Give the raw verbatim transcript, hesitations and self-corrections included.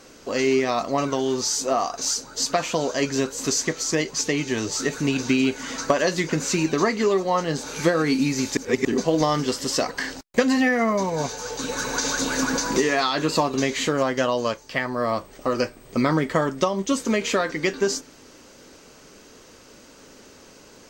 a uh, one of those uh, special exits to skip sta stages if need be, but as you can see, the regular one is very easy to get through. Hold on just a sec. Continue! Yeah, I just wanted to make sure I got all the camera, or the, the memory card dumped, just to make sure I could get this